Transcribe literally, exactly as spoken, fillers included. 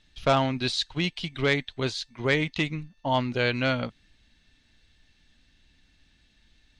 found the squeaky grate was grating on their nerve.